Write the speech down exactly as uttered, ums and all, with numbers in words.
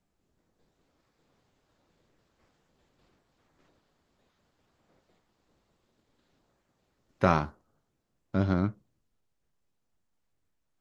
Tá. Aham.